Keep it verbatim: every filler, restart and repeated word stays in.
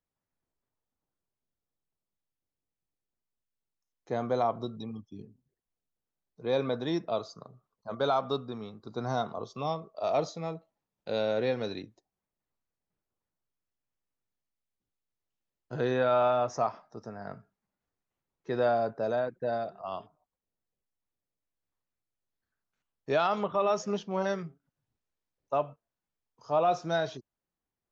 كان بيلعب ضد مين فيهم؟ ريال مدريد، ارسنال. كان بيلعب ضد مين؟ توتنهام، ارسنال، آه، ارسنال، آه، ريال مدريد. هي صح، توتنهام. كده ثلاثة. اه يا عم خلاص، مش مهم. طب خلاص ماشي.